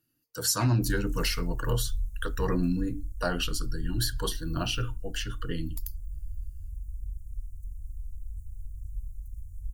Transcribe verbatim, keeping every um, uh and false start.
Это в самом деле большой вопрос, которым мы также задаемся после наших общих прений.